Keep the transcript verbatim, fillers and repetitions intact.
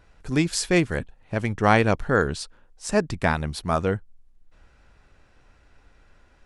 Calip's favorite, having dried up hers, said to Ghanim's mother,